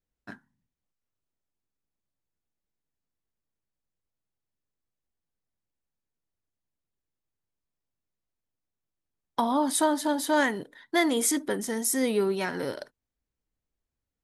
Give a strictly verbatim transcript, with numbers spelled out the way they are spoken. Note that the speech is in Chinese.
哦，算算算，那你是本身是有养了